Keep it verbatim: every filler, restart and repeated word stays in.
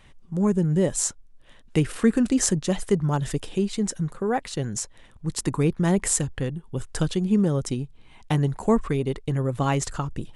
More than this, they frequently suggested modifications and corrections, which the great man accepted with touching humility and incorporated in a revised copy.